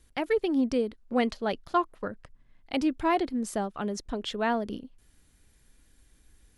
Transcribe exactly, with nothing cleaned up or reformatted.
Everything he did went like clockwork, and he prided himself on his punctuality.